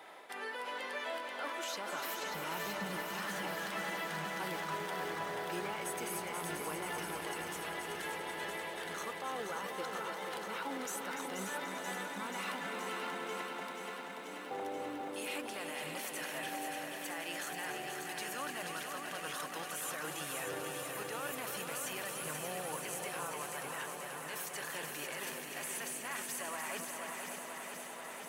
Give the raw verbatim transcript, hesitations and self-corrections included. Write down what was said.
أبو الشغف لابد من الداخل منطلقا بلا استسلام ولا تردد، خطى واثقة نحو مستقبل ما له حد. يحق لنا أن نفتخر تاريخنا بجذورنا المرتبطة بالخطوط السعودية ودورنا في مسيرة نمو وازدهار وطننا. نفتخر بإرث أسسناه بسواعد